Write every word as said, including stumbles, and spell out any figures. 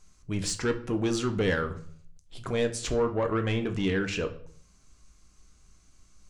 We've stripped the Whizzer bare. He glanced toward what remained of the airship.